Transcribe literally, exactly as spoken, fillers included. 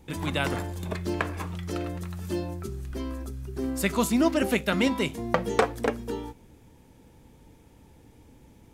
Cuidado. Se cocinó perfectamente.